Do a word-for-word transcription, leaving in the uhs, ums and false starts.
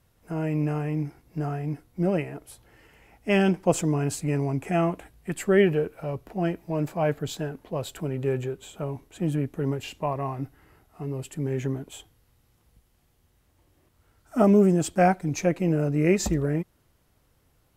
nine nine nine milliamps. And plus or minus, again, one count. It's rated at uh, zero point one five percent plus twenty digits, so seems to be pretty much spot on on those two measurements. Uh, moving this back and checking uh, the A C range.